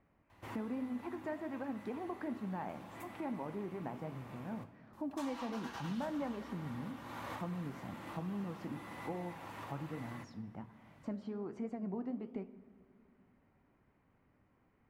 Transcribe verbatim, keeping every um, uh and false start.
네, 우리는 태극전 서들과 함께 행복한 주말, 상쾌한 월요일을 맞았는데요. 홍콩에서는 백만 명의 시민이 검은 우산, 검은 옷을 입고 거리로 나왔습니다. 잠시 후 세상의 모든 백택